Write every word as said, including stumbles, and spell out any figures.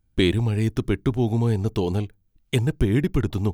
പെരുമഴയത്ത് പെട്ടുപോകുമോ എന്ന തോന്നൽ എന്നെ പേടിപ്പെടുത്തുന്നു.